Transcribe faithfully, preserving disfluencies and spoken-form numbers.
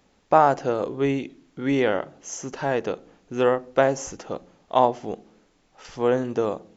But we were still the best of friends.